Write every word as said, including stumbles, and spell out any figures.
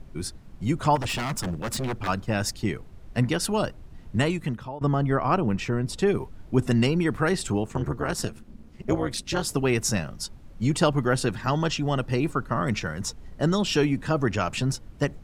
You call the shots on what's in your podcast queue. And guess what? Now you can call them on your auto insurance too with the Name Your Price tool from Progressive. It works just the way it sounds. You tell Progressive how much you want to pay for car insurance, and they'll show you coverage options that